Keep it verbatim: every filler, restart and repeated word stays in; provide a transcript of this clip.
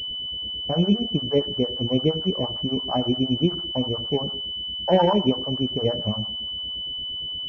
I really think that the emergency of you are really this kind of phone, or your computer right now.